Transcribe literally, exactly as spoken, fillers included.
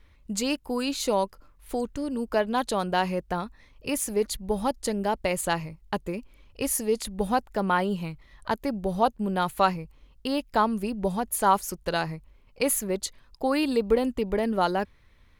ਜੇ ਕੋਈ ਸ਼ੌਕ ਫੋਟੋ ਨੂੰ ਕਰਨਾ ਚਾਹੁੰਦਾ ਹੈ ਤਾਂ ਇਸ ਵਿੱਚ ਬਹੁਤ ਚੰਗਾ ਪੈਸਾ ਹੈ ਅਤੇ ਇਸ ਵਿੱਚ ਬਹੁਤ ਕਮਾਈ ਹੈ ਅਤੇ ਬਹੁਤ ਮੁਨਾਫ਼ਾ ਹੈ ਇਹ ਕੰਮ ਵੀ ਬਹੁਤ ਸਾਫ਼ ਸੁਥਰਾ ਹੈ ਇਸ ਵਿੱਚ ਕੋਈ ਲਿੱਬੜਨ ਤਿੱਬੜਨ ਵਾਲਾ